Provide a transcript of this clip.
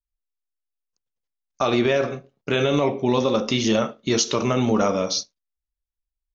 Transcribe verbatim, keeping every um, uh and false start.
A l'hivern prenen el color de la tija i es tornen morades.